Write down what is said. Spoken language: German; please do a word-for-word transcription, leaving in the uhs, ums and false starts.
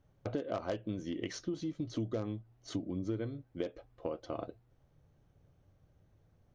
erhalten Sie exklusiven Zugang zu unserem Webportal.